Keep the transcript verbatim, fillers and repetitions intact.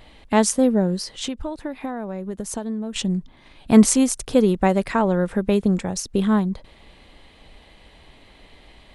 As they rose, she pulled her hair away with a sudden motion, and seized Kitty by the collar of her bathing dress behind.